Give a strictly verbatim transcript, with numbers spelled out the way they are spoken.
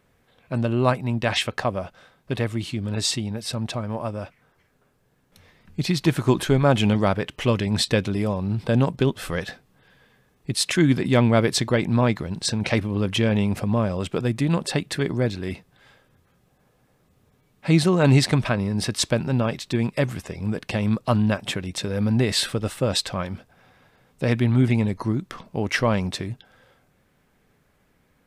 and the lightning dash for cover that every human has seen at some time or other. It is difficult to imagine a rabbit plodding steadily on. They're not built for it. It's true that young rabbits are great migrants and capable of journeying for miles, but they do not take to it readily. Hazel and his companions had spent the night doing everything that came unnaturally to them, and this for the first time. They had been moving in a group, or trying to.